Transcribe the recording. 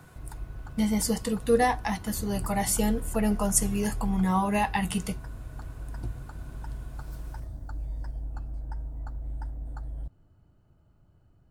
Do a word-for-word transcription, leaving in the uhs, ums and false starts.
Desde su estructura hasta su decoración fueron concebidos como una obra arquitectónica.